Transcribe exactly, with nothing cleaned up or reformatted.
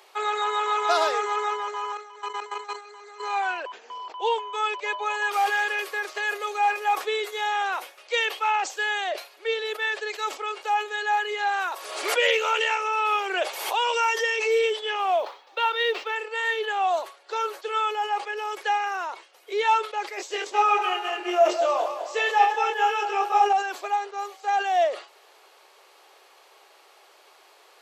Un gol que puede valer el tercer lugar, La Piña. ¡Qué pase! Milimétrico frontal del área. ¡Mi goleador! ¡O galleguiño! David Ferreiro controla la pelota. Y anda que se pone nervioso. Se la pone al otro palo de Fran González.